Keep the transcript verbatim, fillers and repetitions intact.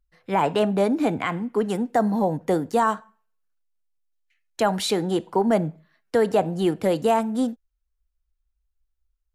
lại đem đến hình ảnh của những tâm hồn tự do. Trong sự nghiệp của mình, tôi dành nhiều thời gian nghiên